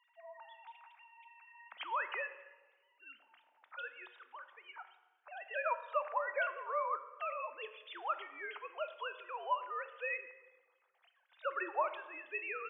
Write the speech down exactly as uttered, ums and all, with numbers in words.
Somebody watches these videos